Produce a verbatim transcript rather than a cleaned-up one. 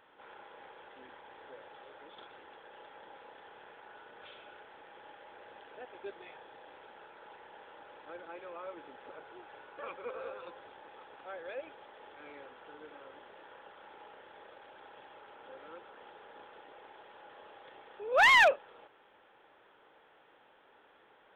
That's a good man. I, I know I was impressed. Alright, ready? I am. Turn it on. Turn on. Woo!